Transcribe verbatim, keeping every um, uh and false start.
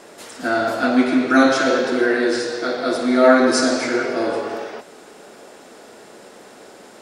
Uh, and we can branch out into areas uh, as we are in the centre of